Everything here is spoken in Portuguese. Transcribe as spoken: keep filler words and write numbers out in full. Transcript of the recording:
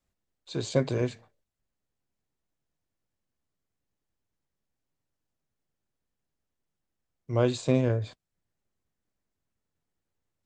Sessenta reais. Mais de cem reais.